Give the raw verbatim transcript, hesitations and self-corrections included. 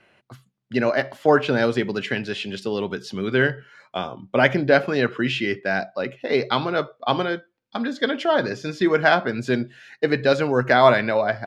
you know, fortunately I was able to transition just a little bit smoother. Um, but I can definitely appreciate that. Like, hey, I'm going to, I'm going to, I'm just going to try this and see what happens. And if it doesn't work out, I know I,